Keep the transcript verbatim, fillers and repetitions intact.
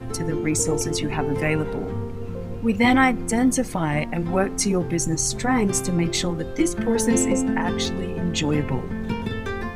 to the resources you have available. We then identify and work to your business strengths to make sure that this process is actually enjoyable.